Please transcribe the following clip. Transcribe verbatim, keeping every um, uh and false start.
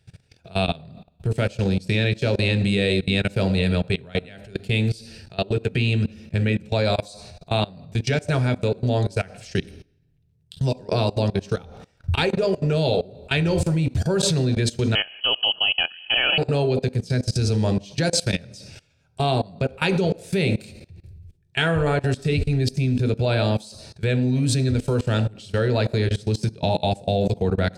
um, professional leagues, the N H L, the N B A, the N F L, and the M L B, right after the Kings uh, lit the beam and made the playoffs. Um, the Jets now have the longest active streak, uh, longest drought. I don't know. I know for me personally, this would not. I don't know what the consensus is amongst Jets fans, um, but I don't think Aaron Rodgers taking this team to the playoffs, them losing in the first round, which is very likely. I just listed all, off all the quarterbacks